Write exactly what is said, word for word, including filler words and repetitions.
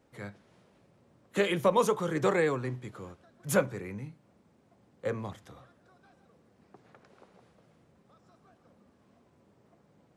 che il famoso corridore olimpico Zamperini è morto.